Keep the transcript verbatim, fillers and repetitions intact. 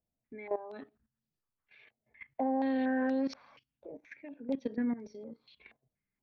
Mais heu, ouais. Heu, qu'est-ce que je voulais te demander?